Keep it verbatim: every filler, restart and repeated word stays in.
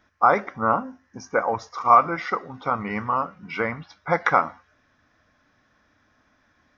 Eigner ist der australische Unternehmer James Packer.